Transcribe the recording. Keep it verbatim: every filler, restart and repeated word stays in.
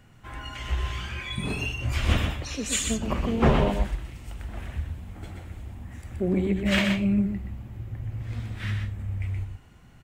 This is so cool. Weaving.